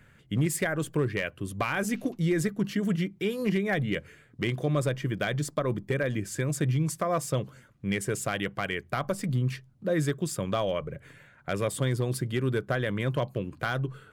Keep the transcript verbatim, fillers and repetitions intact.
Iniciar os projetos básico e executivo de engenharia, bem como as atividades para obter a licença de instalação, necessária para a etapa seguinte da execução da obra. As ações vão seguir o detalhamento apontado